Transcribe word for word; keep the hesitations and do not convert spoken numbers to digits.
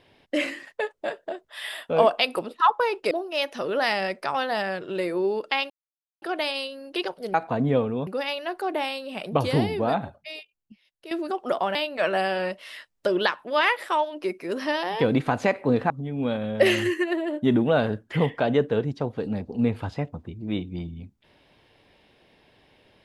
Ồ, Rồi, An cũng sốc ấy, kiểu muốn nghe thử là coi là liệu An có đang cái góc nhìn khác quá nhiều đúng không? của An nó có đang hạn Bảo thủ chế về một quá. cái cái góc độ đang gọi là tự lập quá không, kiểu kiểu thế. Kiểu đi phán xét của người khác nhưng mà nhưng đúng là theo cá nhân tớ thì trong việc này cũng nên phán xét một tí vì vì